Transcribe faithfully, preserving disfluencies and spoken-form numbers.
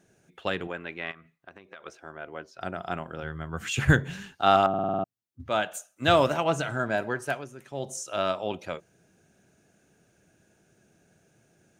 play to win the game. I think that was Herm Edwards. I don't I don't really remember for sure. Uh, but no, that wasn't Herm Edwards. That was the Colts' uh, old coach.